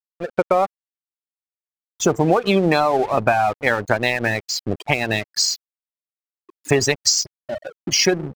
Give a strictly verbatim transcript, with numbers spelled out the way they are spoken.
it took off? So from what you know about aerodynamics, mechanics, physics, uh, should